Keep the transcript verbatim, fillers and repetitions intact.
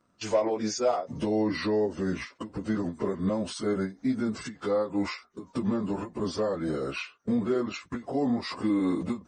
desvalorizado. Dois jovens que pediram para não serem identificados temendo represálias. Um deles explicou-nos que de